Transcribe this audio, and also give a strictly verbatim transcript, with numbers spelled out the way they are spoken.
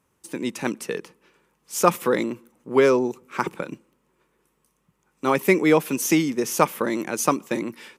constantly tempted, suffering will happen. Now, I think we often see this suffering as something